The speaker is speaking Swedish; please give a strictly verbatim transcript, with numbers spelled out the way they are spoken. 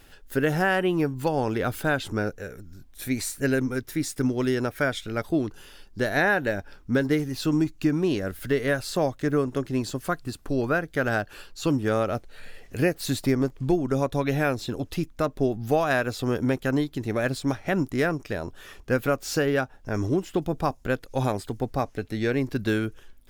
För det här är ingen vanlig affärstvist eller tvistemål i en affärsrelation. Det är det, men det är så mycket mer. För det är saker runt omkring som faktiskt påverkar det här, som gör att rättssystemet borde ha tagit hänsyn och tittat på vad är det som är mekaniken till, vad är det som har hänt egentligen. Därför att säga, nej, hon står på pappret och han står på pappret, det gör inte du.